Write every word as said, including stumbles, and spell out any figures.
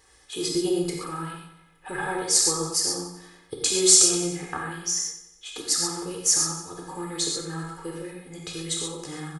She is beginning to cry. Her heart is swelled so that tears stand in her eyes. She gives one great sob while the corners of her mouth quiver and the tears roll down.